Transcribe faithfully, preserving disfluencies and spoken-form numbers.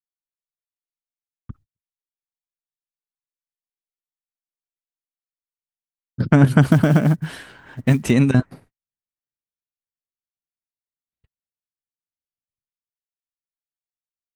Entienda.